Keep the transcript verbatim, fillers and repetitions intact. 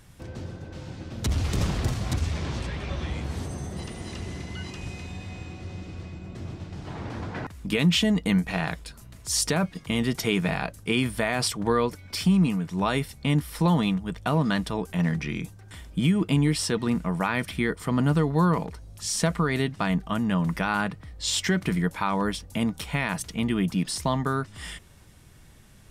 Genshin Impact. Step into Teyvat, a vast world teeming with life and flowing with elemental energy. You and your sibling arrived here from another world, separated by an unknown god, stripped of your powers, and cast into a deep slumber.